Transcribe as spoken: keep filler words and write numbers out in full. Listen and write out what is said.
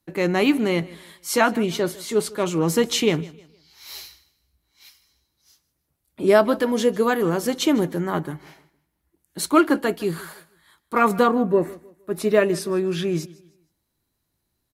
такая наивная, сяду и сейчас все скажу. А зачем? Я об этом уже говорила. А зачем это надо? Сколько таких правдорубов потеряли свою жизнь?